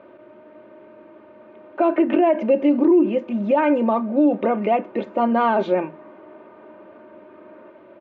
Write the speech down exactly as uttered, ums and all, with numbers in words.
Как играть в эту игру, если я не могу управлять персонажем?